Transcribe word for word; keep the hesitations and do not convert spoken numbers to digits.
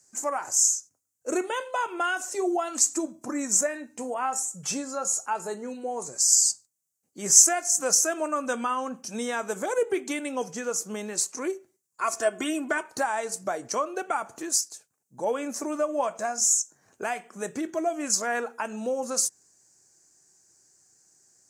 for us. Remember, Matthew wants to present to us Jesus as a new Moses. He sets the Sermon on the Mount near the very beginning of Jesus' ministry, after being baptized by John the Baptist, going through the waters like the people of Israel and Moses.